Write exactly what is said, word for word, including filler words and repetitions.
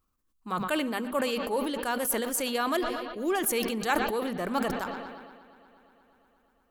மக்களின் நன்கொடையை கோவிலுக்காக செலவு செய்யாமல் ஊழல் செய்கின்றார் கோவில் தர்மகர்த்தா.